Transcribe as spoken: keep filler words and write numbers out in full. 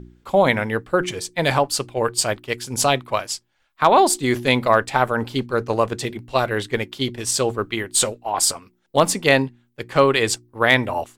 coin on your purchase and to help support sidekicks and side quests. How else do you think our tavern keeper at the Levitating Platter is going to keep his silver beard so awesome? Once again, the code is Randolph,